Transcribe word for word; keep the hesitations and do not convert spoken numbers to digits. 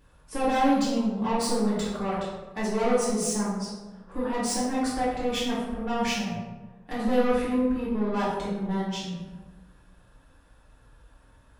Sadaijin also went to court, as well as his sons, who had some expectation of promotion, and there were few people left in the mansion.